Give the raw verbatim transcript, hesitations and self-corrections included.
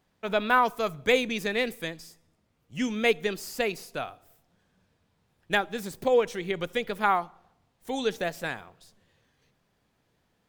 of the mouth of babies and infants, you make them say stuff. Now, this is poetry here, but think of how foolish that sounds.